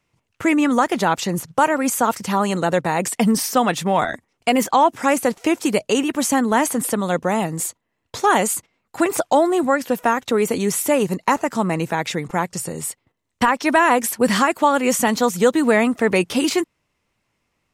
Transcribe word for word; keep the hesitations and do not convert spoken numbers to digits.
premium luggage options, buttery soft Italian leather bags, and so much more. And is all priced at fifty to eighty percent less than similar brands. Plus, Quince only works with factories that use safe and ethical manufacturing practices. Pack your bags with high-quality essentials you'll be wearing for vacation.